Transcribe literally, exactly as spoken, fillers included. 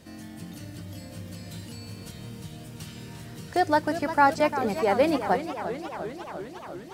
Good luck with your project, and if you have any questions,